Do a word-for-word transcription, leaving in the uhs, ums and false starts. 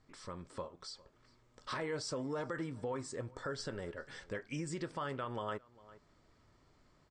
from folks. Hire a celebrity voice impersonator. They're easy to find online.